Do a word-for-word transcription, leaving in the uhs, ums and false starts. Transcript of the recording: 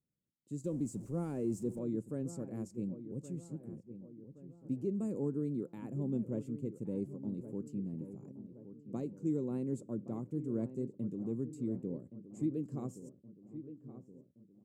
Just don't be surprised if all your friends start asking, what's your secret? Begin by ordering your at-home impression kit today for only fourteen ninety-five. Bite Clear aligners are doctor-directed and delivered to your door. Treatment costs...